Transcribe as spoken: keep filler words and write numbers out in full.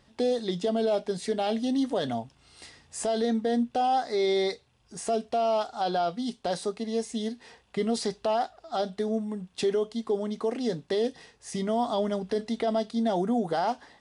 le llame la atención a alguien y bueno, sale en venta, eh, salta a la vista. Eso quiere decir que no se está ante un Cherokee común y corriente, sino a una auténtica máquina oruga,